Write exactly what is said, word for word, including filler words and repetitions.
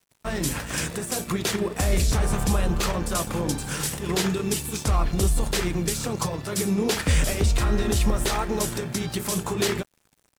Deshalb preach you, ey, scheiß auf meinen Konterpunkt. Die Runde nicht zu starten ist doch gegen dich schon Konter genug. Ey, ich kann dir nicht mal sagen, ob der Beat hier von Kollegen